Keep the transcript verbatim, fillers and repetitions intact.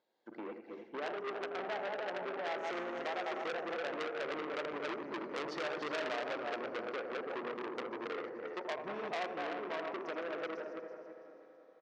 यानी कि बताना है कि हमने आज से बारह से तेरह दिन पहले ट्रैवलिंग करनी गई एनसीआर जिला लाहौर में करके अपने पुलों के ऊपर दिख रहे हैं। तो अभी आप मान के चले अगर